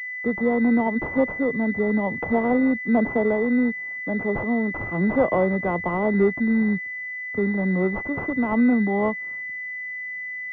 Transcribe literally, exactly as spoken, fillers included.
Det bliver en enorm tæthed, man bliver enormt kærlig, man falder ind i, man får sådan nogle tranceøjne, der er bare lykkelige på en eller anden måde. Hvis du sidder sammen med mor,